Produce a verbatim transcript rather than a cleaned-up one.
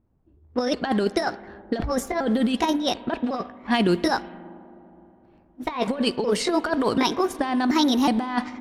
Với ba đối tượng, lập hồ sơ đưa đi cai nghiện bắt buộc hai đối tượng. Giải vô địch ổ show các đội mạnh quốc gia năm hai nghìn không trăm hai mươi ba